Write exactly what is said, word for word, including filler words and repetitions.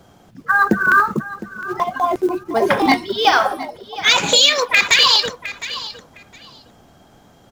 Você sabia? Aqui, o papai.